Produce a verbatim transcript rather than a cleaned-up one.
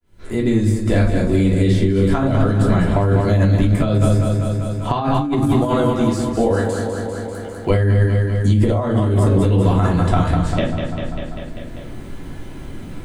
It is definitely an issue. It kind of hurts my heart, man, because hockey is one of these sports where you could argue it's a little behind the times.